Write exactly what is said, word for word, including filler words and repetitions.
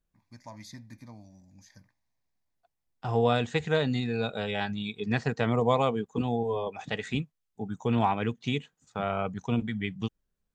بيطلع بيسد كده ومش حلو. هو الفكرة إن ال- يعني الناس اللي بتعمله بره بيكونوا محترفين، وبيكونوا عملوه كتير، فبيكونوا بي- بيظبطوا